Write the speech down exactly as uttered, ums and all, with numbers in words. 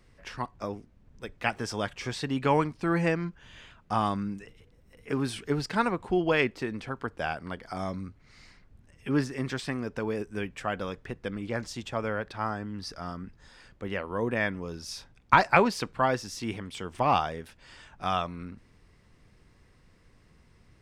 tr- uh, like got this electricity going through him. Um, it was it was kind of a cool way to interpret that, and like um, it was interesting that the way they tried to like pit them against each other at times. Um, but yeah, Rodan was I, I was surprised to see him survive. Um,